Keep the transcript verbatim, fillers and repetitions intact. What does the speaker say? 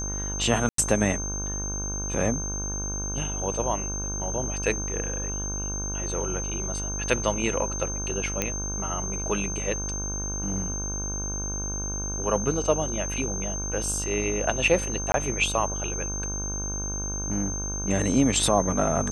عشان احنا ناس تمام، فاهم؟ لا هو طبعا الموضوع محتاج آه، يعني عايز اقول لك ايه، مثلا محتاج ضمير اكتر من كده شويه مع من كل الجهات. مم. وربنا طبعا يعافيهم يعني، بس آه، انا شايف ان التعافي مش صعب، خلي بالك. مم. يعني ايه مش صعب؟ انا